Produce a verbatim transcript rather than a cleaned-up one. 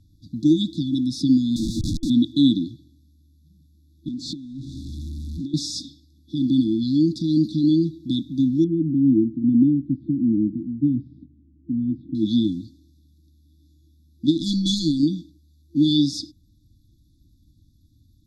boycotted the Seminole in eighty. And so this had been a long time coming, but the world believed, and America certainly, that this was her year. The unknown was